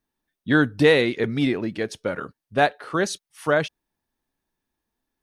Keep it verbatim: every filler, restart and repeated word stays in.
your day immediately gets better. That crisp, fresh